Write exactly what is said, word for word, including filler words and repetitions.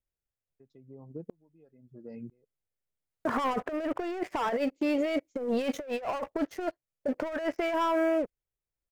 चाहिए होंगे तो वो भी अरेंज हो जाएँगे। हाँ, तो मेरे को ये सारी चीज़ें चाहिए चाहिए और कुछ थोड़े से हम